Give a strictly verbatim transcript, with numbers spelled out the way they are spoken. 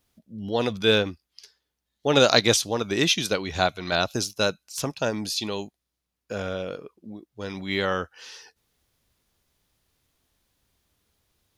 one of the one of the I guess one of the issues that we have in math is that sometimes, you know, uh, w- when we are